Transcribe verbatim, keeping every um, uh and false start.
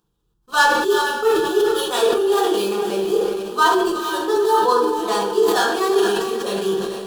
వారికి ఇప్పటికీ ఈ నైపుణ్యాలు లేనట్లయితే వారికి క్షుణ్ణంగా బోధించడానికి సమయాన్ని వెచ్చించండి.